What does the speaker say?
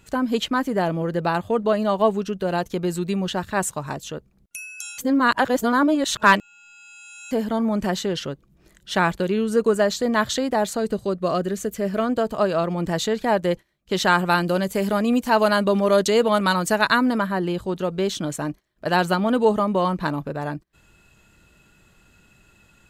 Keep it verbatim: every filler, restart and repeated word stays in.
گفتم حکمتی در مورد برخورد با این آقا وجود دارد که به زودی مشخص خواهد شد. تهران منتشر شد. شهرداری روز گذشته نقشه‌ای در سایت خود با آدرس تهران دات آی آر منتشر کرده که شهروندان تهرانی می توانند با مراجعه به آن مناطق امن محله خود را بشناسند و در زمان بحران با آن پناه ببرند.